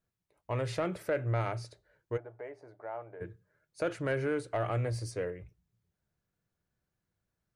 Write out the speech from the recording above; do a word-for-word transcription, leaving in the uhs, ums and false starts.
On a shunt-fed mast, where the base is grounded, such measures are unnecessary.